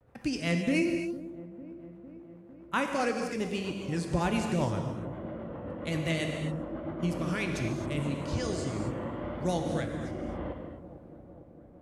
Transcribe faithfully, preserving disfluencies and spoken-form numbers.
Happy ending? I thought it was going to be his body's gone, and then he's behind you, and he kills you. Roll credits.